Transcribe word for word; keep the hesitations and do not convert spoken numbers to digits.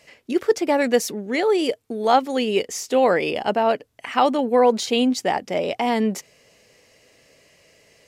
you put together this really lovely story about how the world changed that day. And